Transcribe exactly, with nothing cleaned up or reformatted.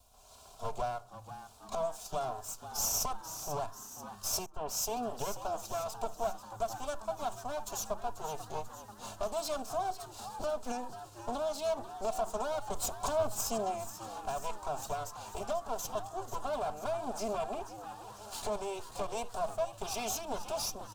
Regarde, confiance, cette fois, c'est un signe de confiance. Pourquoi? Parce que la première fois, tu ne seras pas purifié. La deuxième fois, non plus. La troisième, il va falloir que tu continues avec confiance. Et donc, on se retrouve devant la même dynamique que les, que les prophètes, que Jésus ne touche